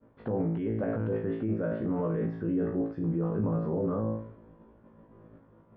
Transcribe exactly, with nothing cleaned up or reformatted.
darum geht, dann könnt ihr euch gegenseitig immer mal wieder inspirieren, hochziehen, wie auch immer so, ne?